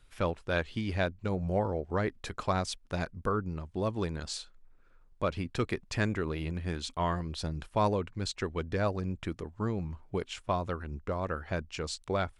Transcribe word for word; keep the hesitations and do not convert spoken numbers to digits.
felt that he had no moral right to clasp that burden of loveliness, but he took it tenderly in his arms and followed Mister Waddell into the room which father and daughter had just left.